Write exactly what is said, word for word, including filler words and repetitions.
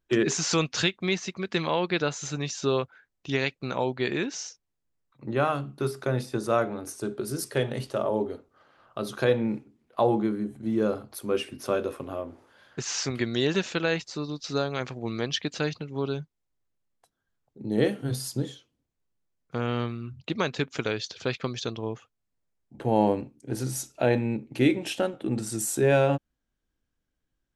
Äh, Ist es so ein Trick mäßig mit dem Auge, dass es nicht so direkt ein Auge ist? Ja, das kann ich dir sagen als Tipp. Es ist kein echter Auge. Also kein Auge, wie wir zum Beispiel zwei davon haben. Ist es so ein Gemälde vielleicht so sozusagen, einfach wo ein Mensch gezeichnet wurde? Nee, ist es nicht. Ähm, gib mal einen Tipp vielleicht. Vielleicht komme ich dann drauf. Boah, es ist ein Gegenstand und es ist sehr